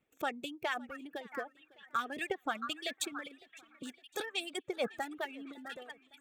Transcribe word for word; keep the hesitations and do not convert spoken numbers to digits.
funding ക്യാമ്പയിനുകൾക്ക് അവരുടെ funding ലക്ഷ്യങ്ങളിൽ ഇത്ര വേഗത്തിൽ എത്താൻ കഴിയുമെന്നത്